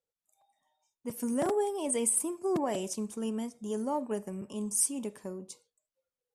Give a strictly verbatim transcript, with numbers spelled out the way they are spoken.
The following is a simple way to implement the algorithm in pseudocode.